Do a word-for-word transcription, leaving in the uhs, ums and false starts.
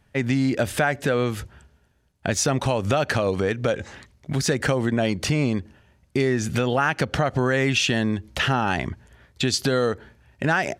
The effect of, as some call the COVID, but we'll say COVID nineteen, is the lack of preparation time. Just there, and I,